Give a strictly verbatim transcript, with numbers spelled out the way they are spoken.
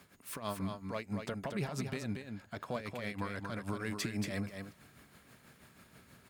from, from Brighton. Brighton. There probably there hasn't probably been, been a quiet, a quiet game, game or a kind of a routine game. game.